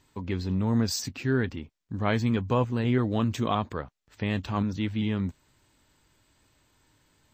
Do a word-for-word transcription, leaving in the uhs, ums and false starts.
gives enormous security, rising above Layer one to Opera, Phantom Z V M